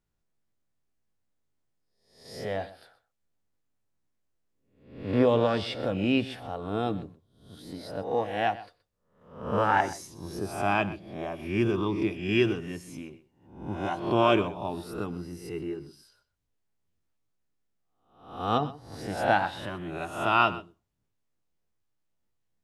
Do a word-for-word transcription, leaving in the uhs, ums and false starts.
Certo. Biologicamente falando, você está correto. Mas você sabe que a vida não termina nesse purgatório ao qual estamos inseridos. Hã? Você está achando engraçado?